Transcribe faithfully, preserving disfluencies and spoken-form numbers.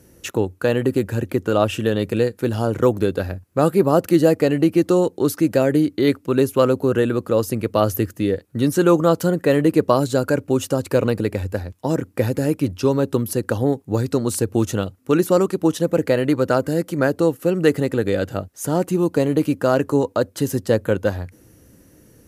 کو کینیڈی کے گھر کی تلاشی لینے کے لیے فی الحال روک دیتا ہے۔ باقی بات کی جائے کینیڈی کی تو اس کی گاڑی ایک پولیس والوں کو ریلوے کراسنگ کے پاس دکھتی ہے، جن سے لوگ ناتھن کینیڈی کے پاس جا کر پوچھ تاچھ کرنے کے لیے کہتا ہے اور کہتا ہے کہ جو میں تم سے کہوں وہی تم اس سے پوچھنا۔ پولیس والوں کے پوچھنے پر کینیڈی بتاتا ہے کہ میں تو فلم دیکھنے کے لیے گیا تھا، ساتھ ہی وہ کینیڈی کی کار کو اچھے سے چیک کرتا ہے۔